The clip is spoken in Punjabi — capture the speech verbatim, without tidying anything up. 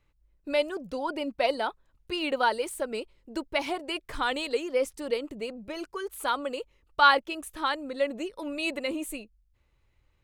ਮੈਨੂੰ ਦੋ ਦਿਨ ਪਹਿਲਾਂ ਭੀੜ ਵਾਲੇ ਸਮੇਂ ਦੁਪਹਿਰ ਦੇ ਖਾਣੇ ਲਈ ਰੈਸਟੋਰੈਂਟ ਦੇ ਬਿਲਕੁਲ ਸਾਹਮਣੇ ਪਾਰਕਿੰਗ ਸਥਾਨ ਮਿਲਣ ਦੀ ਉਮੀਦ ਨਹੀਂ ਸੀ।